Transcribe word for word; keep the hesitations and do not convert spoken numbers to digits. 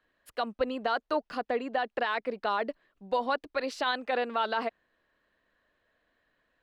Company ਦਾ ਧੋਖਾਧੜੀ ਦਾ track record ਬਹੁਤ ਪਰੇਸ਼ਾਨ ਕਰਨ ਵਾਲਾ ਹੈ।